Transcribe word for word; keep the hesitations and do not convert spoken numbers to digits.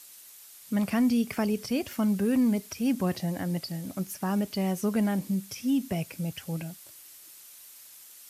Man kann die Qualität von Böden mit Teebeuteln ermitteln, und zwar mit der sogenannten Tea-Bag-Methode.